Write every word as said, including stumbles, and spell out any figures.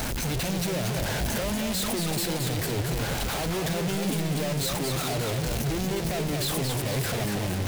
Ditanjian, County School Muslim Fiqh, Abu Dhabi Indian School Arab, Delhi Public School Fiqh.